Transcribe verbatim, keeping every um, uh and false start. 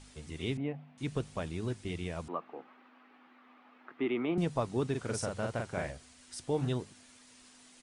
деревья и подпалило перья облаков. К перемене погоды красота такая, вспомнил